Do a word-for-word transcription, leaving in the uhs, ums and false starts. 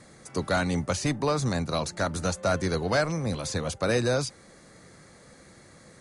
tocant impassibles mentre els caps d'estat i de govern i les seves parelles